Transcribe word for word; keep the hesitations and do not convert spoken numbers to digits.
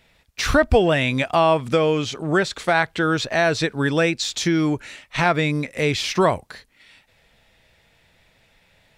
tripling of those risk factors as it relates to having a stroke.